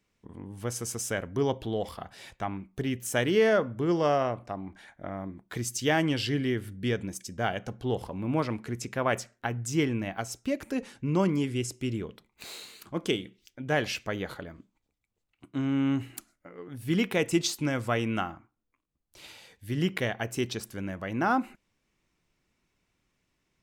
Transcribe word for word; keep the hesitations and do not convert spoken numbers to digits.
в СССР было плохо. Там при царе было, там, э, крестьяне жили в бедности. Да, это плохо. Мы можем критиковать отдельные аспекты, но не весь период. Окей, дальше поехали. Великая Отечественная война. Великая Отечественная война